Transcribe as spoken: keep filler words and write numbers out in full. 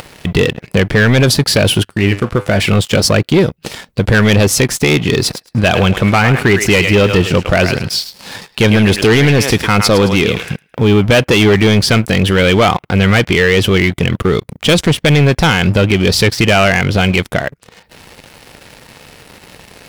did. Their pyramid of success was created for professionals just like you. The pyramid has six stages that, when combined, creates the ideal digital presence. Give them just thirty minutes to consult with you. We would bet that you are doing some things really well, and there might be areas where you can improve. Just for spending the time, they'll give you a sixty dollars Amazon gift card.